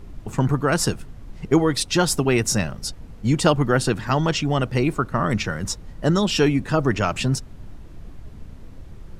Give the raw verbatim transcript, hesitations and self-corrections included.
from Progressive. It works just the way it sounds. You tell Progressive how much you want to pay for car insurance, and they'll show you coverage options